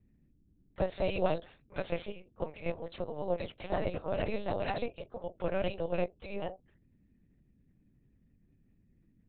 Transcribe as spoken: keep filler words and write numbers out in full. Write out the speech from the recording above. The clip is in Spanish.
Pues es igual, no sé si coincide mucho como con el tema de los horarios laborales, que es como por hora y no por actividad.